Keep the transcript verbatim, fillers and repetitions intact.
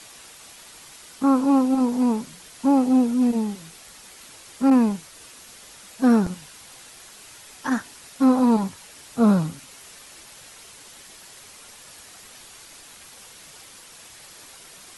うんうんうんうん。うんうんうん。うん。うん。あ、うんうん。うん。